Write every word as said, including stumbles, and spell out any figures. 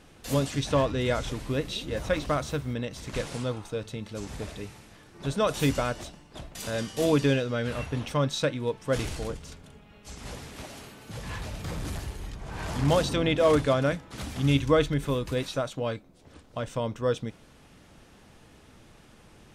once we start the actual glitch. Yeah, it takes about seven minutes to get from level thirteen to level fifty. So it's not too bad. Um, all we're doing at the moment, I've been trying to set you up ready for it. You might still need oregano. You need rosemary for the glitch, that's why I farmed rosemary.